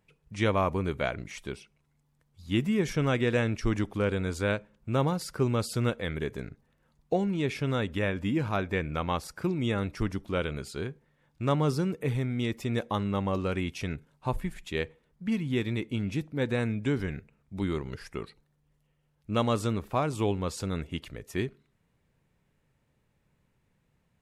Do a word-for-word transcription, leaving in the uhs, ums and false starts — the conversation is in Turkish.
cevabını vermiştir. Yedi yaşına gelen çocuklarınıza namaz kılmasını emredin. On yaşına geldiği halde namaz kılmayan çocuklarınızı, namazın ehemmiyetini anlamaları için hafifçe bir yerini incitmeden dövün buyurmuştur. Namazın farz olmasının hikmeti,